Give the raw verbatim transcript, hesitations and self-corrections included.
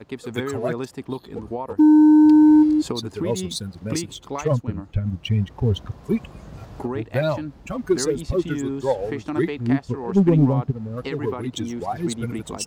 It gives a very realistic look in the water. So the three D Bleak Glide Swimmer. Time to change course completely. Great action, very easy to use, fished on a bait caster or a spinning rod. Everybody can use the three D Bleak Glide.